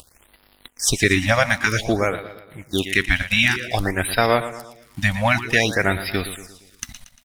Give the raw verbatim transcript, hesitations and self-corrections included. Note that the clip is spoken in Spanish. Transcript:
Se querellaban a cada jugada, y el que perdía amenazaba de muerte al ganancioso.